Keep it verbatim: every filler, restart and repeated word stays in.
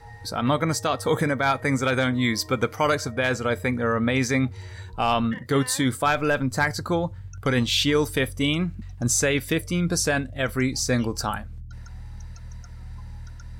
So I'm not going to start talking about things that I don't use, but the products of theirs that I think they're amazing. Um, go to five eleven Tactical, put in Shield fifteen, and save fifteen percent every single time.